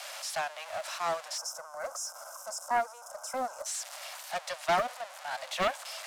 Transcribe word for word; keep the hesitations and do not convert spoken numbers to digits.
understanding of how the system works was Parvi Petronius, a development manager